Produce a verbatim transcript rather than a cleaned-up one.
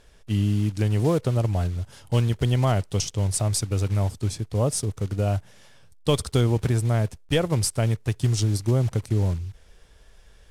И для него это нормально. Он не понимает то, что он сам себя загнал в ту ситуацию, когда тот, кто его признает первым, станет таким же изгоем, как и он.